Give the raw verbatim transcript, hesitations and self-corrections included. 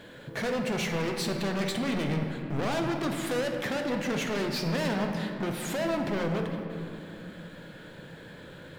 Cut interest rates at their next meeting. And why would the Fed cut interest rates now with full employment,